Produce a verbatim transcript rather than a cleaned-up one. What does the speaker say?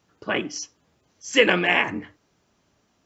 Place Cinnamon.